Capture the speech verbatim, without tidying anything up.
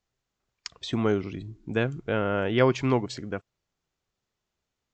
Всю мою жизнь, да. Э, я очень много всегда